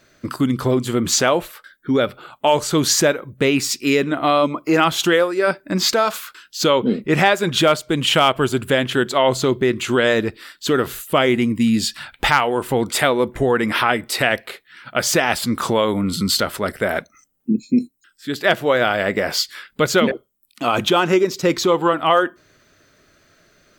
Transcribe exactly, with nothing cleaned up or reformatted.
including clones of himself, who have also set base in um in Australia and stuff. So mm. it hasn't just been Chopper's adventure. It's also been Dredd sort of fighting these powerful, teleporting, high-tech assassin clones and stuff like that. It's just F Y I, I guess. But so yeah. uh, John Higgins takes over on art.